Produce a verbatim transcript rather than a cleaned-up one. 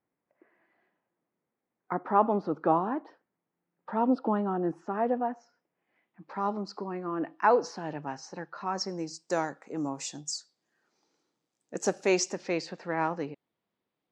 Our problems with God, problems going on inside of us, and problems going on outside of us that are causing these dark emotions. It's a face-to-face with reality.